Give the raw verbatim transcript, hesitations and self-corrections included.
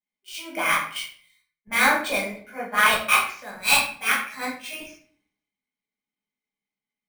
Chugach Mountains provide excellent backcountry